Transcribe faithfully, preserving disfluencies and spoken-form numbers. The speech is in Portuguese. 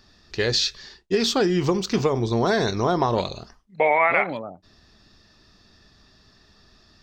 Cast. E é isso aí, vamos que vamos, não é? Não é, Marola? Bora! Vamos lá.